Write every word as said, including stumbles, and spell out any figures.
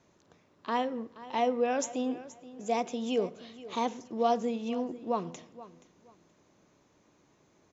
I I will think that you have what you want.